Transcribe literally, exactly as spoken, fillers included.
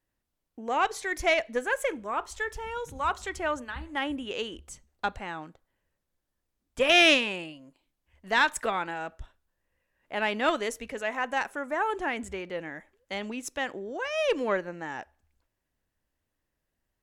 Lobster tail. Does that say lobster tails? Lobster tails nine ninety-eight a pound. Dang. That's gone up. And I know this because I had that for Valentine's Day dinner. And we spent way more than that.